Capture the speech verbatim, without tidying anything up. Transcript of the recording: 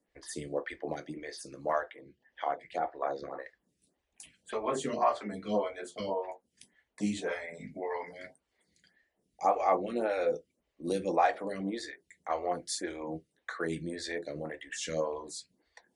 and seeing where people might be missing the mark and how I could capitalize on it. So what's your ultimate goal in this whole DJing world, man? I, I want to live a life around music. I want to create music. I want to do shows.